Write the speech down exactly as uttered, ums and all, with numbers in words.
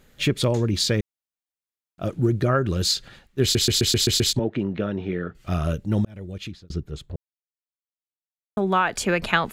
Chip's already saying, uh, regardless, there's a smoking gun here, uh, no matter what she says at this point. A lot to account